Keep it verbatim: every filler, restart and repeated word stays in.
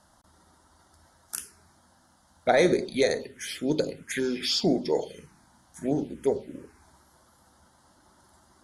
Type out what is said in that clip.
白尾鼹属等之数种哺乳动物。